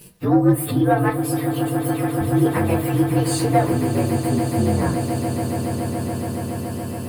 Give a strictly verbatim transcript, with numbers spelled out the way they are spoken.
Doris Liebermann ist wie an der Friedrichsschiller-Universität Jena.